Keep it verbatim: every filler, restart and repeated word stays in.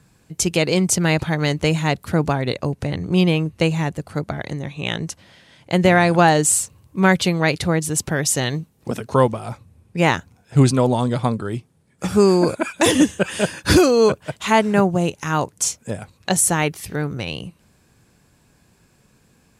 To get into my apartment, they had crowbarred it open, meaning they had the crowbar in their hand. And there I was, marching right towards this person. With a crowbar. Yeah. Who was no longer hungry. Who who had no way out. Yeah. Aside through me.